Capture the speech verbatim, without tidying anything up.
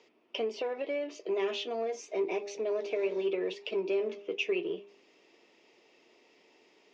Conservatives, nationalists, and ex-military leaders condemned the treaty.